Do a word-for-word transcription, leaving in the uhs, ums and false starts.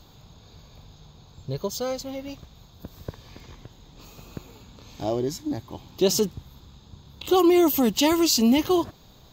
Nickel size, maybe? Oh, it is a nickel. Just a... You come here for a Jefferson nickel?